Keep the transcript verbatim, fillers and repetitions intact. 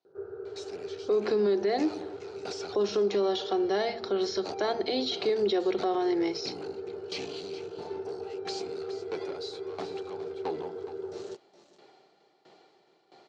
ӨКМден кошумчалашкандай, кырсыктан эч ким жабыркаган эмес.